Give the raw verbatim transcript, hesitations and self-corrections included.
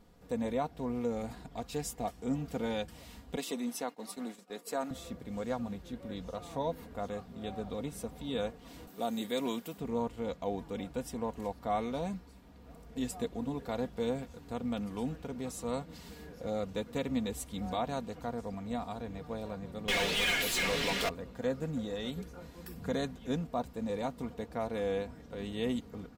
Parteneriatul acesta între președinția Consiliului Județean și Primăria Municipiului Brașov, care e de dorit să fie la nivelul tuturor autorităților locale, este unul care pe termen lung trebuie să determine schimbarea de care România are nevoie la nivelul autorităților locale. Cred în ei, cred în parteneriatul pe care ei îl